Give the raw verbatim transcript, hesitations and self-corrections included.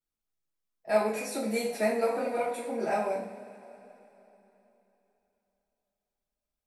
آه، وتحسه جديد، فاهم؟ لو كل مرة بتشوفه من الأول.